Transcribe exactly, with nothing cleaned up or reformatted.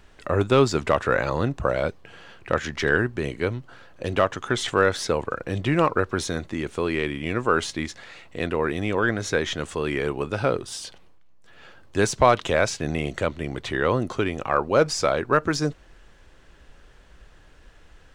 are those of Doctor Alan Pratt, Doctor Jared Bingham, and Doctor Christopher F. Silver, and do not represent the affiliated universities and or any organization affiliated with the hosts. This podcast and the accompanying material, including our website, represent